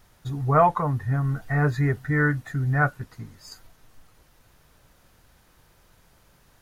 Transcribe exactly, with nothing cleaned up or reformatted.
welcomed him as he appeared to Nephtys.